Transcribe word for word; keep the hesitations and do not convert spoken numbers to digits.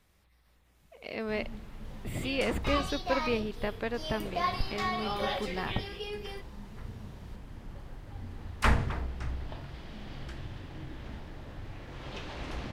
Eh, ve- sí, es que es súper viejita, pero también es muy popular.